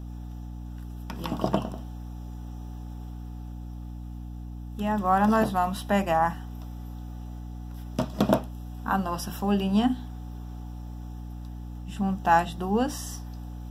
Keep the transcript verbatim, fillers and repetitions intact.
E aqui. E agora, nós vamos pegar a nossa folhinha, juntar as duas